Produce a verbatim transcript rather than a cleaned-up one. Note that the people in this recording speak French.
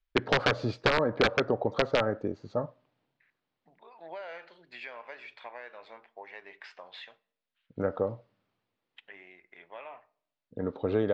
T'es prof assistant et puis après ton contrat s'est arrêté, c'est ça? Ouais, un truc déjà, en fait, je travaille dans un projet d'extension. D'accord. Et, et voilà. Et le projet, il